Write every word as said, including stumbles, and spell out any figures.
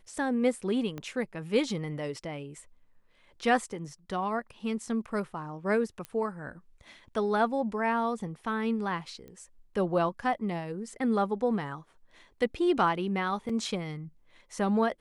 some misleading trick of vision in those days. Justin's dark, handsome profile rose before her, the level brows and fine lashes, the well-cut nose and lovable mouth, the Peabody mouth and chin, somewhat